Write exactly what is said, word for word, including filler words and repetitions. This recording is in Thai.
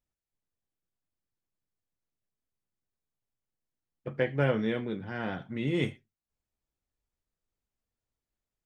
สเปคได้แบบนี้หมื่นห้ามี